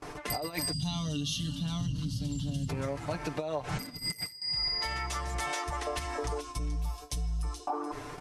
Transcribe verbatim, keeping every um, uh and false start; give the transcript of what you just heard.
I like the power, the sheer power these things had, you know, I like the bell.